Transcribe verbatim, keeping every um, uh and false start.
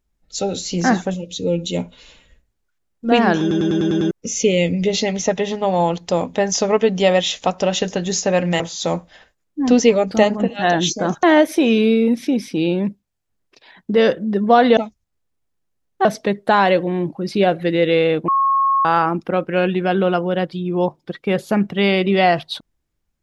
So- sì, sto Eh, facendo psicologia. bello. Quindi sì, mi piace- mi sta piacendo molto. Penso proprio di aver fatto la scelta giusta per me. Adesso. Tu sei Eh, sono contenta della tua contenta. scelta? Eh, sì, sì, sì. De- de- voglio aspettare comunque sia a vedere come va proprio a livello lavorativo, perché è sempre diverso.